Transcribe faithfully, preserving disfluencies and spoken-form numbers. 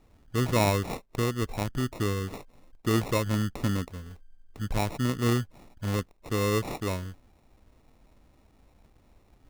Hey guys, so the topic is, does God intimidate? Compassionately, and let's go slide.